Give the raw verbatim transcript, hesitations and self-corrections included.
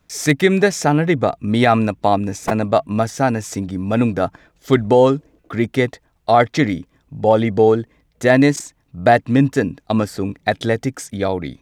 ꯁꯤꯛꯀꯤꯝꯗ ꯁꯥꯟꯅꯔꯤꯕ ꯃꯤꯌꯥꯝꯅ ꯄꯥꯝꯅ ꯁꯥꯟꯅꯕ ꯃꯁꯥꯟꯅꯁꯤꯡꯒꯤ ꯃꯅꯨꯡꯗ football, cricket, archery, volleyball, tennis, badminton, ꯑꯃꯁꯨꯡ ꯑꯦꯊꯂꯦꯇꯤꯛꯁ ꯌꯥꯎꯔꯤ꯫